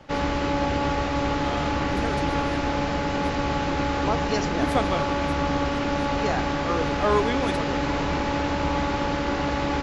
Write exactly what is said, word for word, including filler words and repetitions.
Well, yes, we have. We talked about it. Yeah. Or, or we only talked about it.